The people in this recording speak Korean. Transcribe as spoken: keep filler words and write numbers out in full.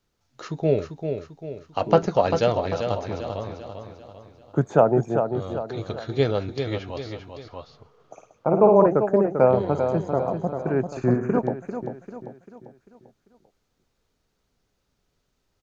크고, 크고, 크고 아파트가 아니잖아, 거기 아파트가. 그치, 아니지, 아니지, 어, 아니지. 그러니까 그게 난 되게 좋았어. 되게 좋았어. 다른 거니까 크니까 사실상 아파트를 지을 필요가 없지.